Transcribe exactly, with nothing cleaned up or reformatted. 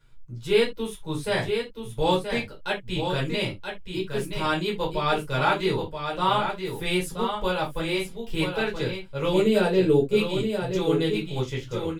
जे तुस कुसै भौतिक हट्टी कन्नै इक स्थानी बपार करा दे ओ, तां फेसबुक पर अपने खेतर च रौह्‌ने आह्‌ले लोकें गी जोड़ने दी कोशश करो।